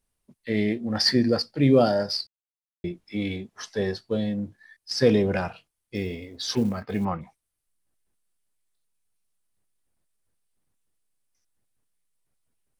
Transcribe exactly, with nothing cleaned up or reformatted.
eh, unas islas privadas y, y ustedes pueden celebrar eh, su matrimonio.